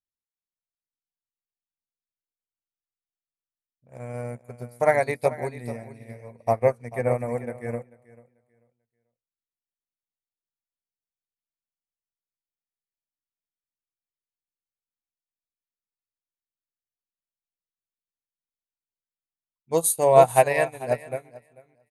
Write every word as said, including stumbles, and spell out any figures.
آه كنت بتتفرج عليه؟ طب قول لي يعني، عرفني كده وانا اقول لك ايه رأيك. بص، هو حاليا الافلام